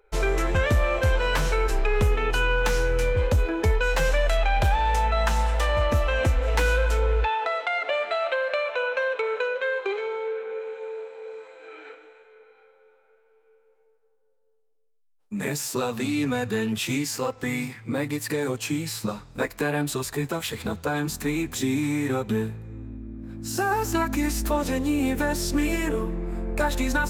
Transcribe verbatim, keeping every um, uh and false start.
My slavíme den čísla pi, magického čísla, ve kterém jsou skryta všechna tajemství přírody. Zázraky stvoření vesmíru, každý z nás